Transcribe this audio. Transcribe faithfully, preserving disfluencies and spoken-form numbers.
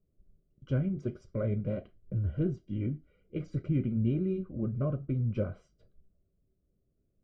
James explained that, in his view, executing Neely would not have been just.